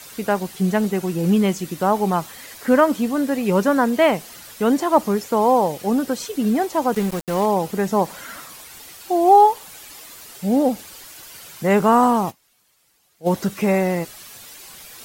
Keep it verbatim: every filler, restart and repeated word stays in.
기도 하고 긴장되고 예민해지기도 하고 막 그런 기분들이 여전한데 연차가 벌써 어느덧 십이 년 차가 된 거죠. 그래서 어? 어? 내가 어떻게